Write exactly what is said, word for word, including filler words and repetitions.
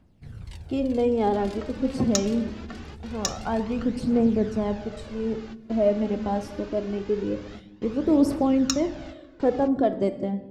कि नहीं यार आगे तो कुछ है ही। हाँ, आगे कुछ नहीं बचा है, कुछ भी है मेरे पास तो करने के लिए, ये तो, तो उस पॉइंट पे ख़त्म कर देते हैं।